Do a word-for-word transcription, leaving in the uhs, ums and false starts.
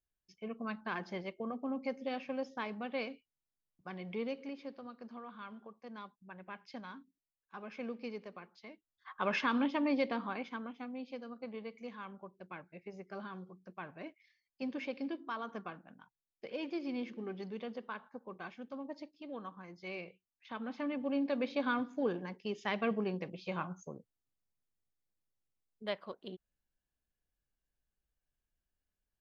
এরকম একটা আছে যে কোনো কোনো ক্ষেত্রে আসলে সাইবারে মানে ডিরেক্টলি সে তোমাকে ধরো হার্ম করতে না মানে পারছে না, আবার সে লুকিয়ে যেতে পারছে। আবার সামনাসামনি যেটা হয়, সামনাসামনি সে তোমাকে ডিরেক্টলি হার্ম করতে পারবে, ফিজিক্যাল হার্ম করতে পারবে, কিন্তু সে কিন্তু পালাতে পারবে না। তো এই যে জিনিসগুলো, যে দুইটার যে পার্থক্যটা, আসলে তোমার কাছে কি মনে হয় যে সামনাসামনি বুলিংটা বেশি হার্মফুল নাকি সাইবার বুলিংটা বেশি হার্মফুল? দেখো,